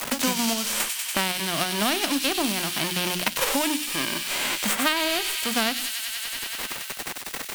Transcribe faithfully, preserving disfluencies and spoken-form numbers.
Du musst deine neue Umgebung ja noch ein wenig erkunden. Das heißt, du sollst